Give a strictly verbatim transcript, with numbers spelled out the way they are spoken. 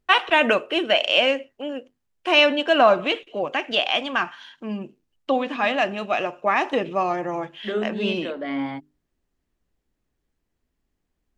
phát ra được cái vẻ ừ, theo như cái lời viết của tác giả, nhưng mà ừ, tôi thấy là như vậy là quá tuyệt vời rồi. Tại Đương nhiên vì rồi bà.